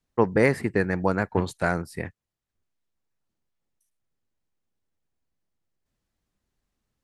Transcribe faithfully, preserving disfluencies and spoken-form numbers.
Los ves si tenés buena constancia.